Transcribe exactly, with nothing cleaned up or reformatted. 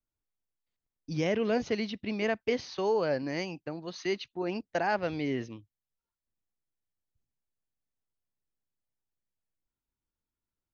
E era o lance ali de primeira pessoa, né? Então você, tipo, entrava mesmo.